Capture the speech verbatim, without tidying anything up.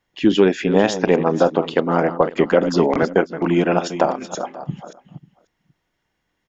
Chiuso le finestre e mandato a chiamare qualche garzone per pulire la stanza.